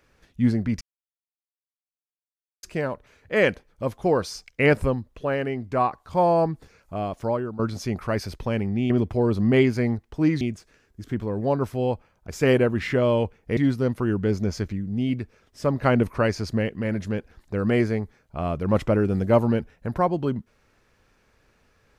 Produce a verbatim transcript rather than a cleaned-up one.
using B T discount. And, of course, anthem planning dot com uh, for all your emergency and crisis planning needs. Lepore is amazing. Please, needs. These people are wonderful. I say it every show. And use them for your business. If you need some kind of crisis ma- management, they're amazing. Uh, they're much better than the government and probably